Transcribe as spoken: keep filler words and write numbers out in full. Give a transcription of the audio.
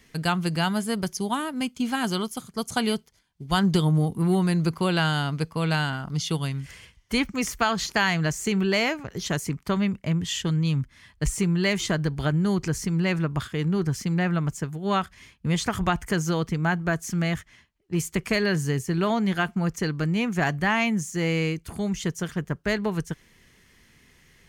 גם וגם הזה בצורה מיטיבה, זו לא צריך, לא צריכה להיות וונדר וומן בכל, ה, בכל המישורים. טיפ מספר שתיים, לשים לב שהסימפטומים הם שונים. לשים לב שהדברנות, לשים לב לבכיינות, לשים לב למצב רוח. אם יש לך בת כזאת, אם את בעצמך, להסתכל על זה. זה לא נראה כמו אצל בנים, ועדיין זה תחום שצריך לטפל בו וצריך...